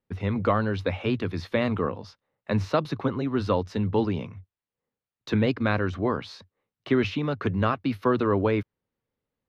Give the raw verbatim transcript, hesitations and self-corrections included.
with him garners the hate of his fangirls and subsequently results in bullying. To make matters worse, Kirishima could not be further away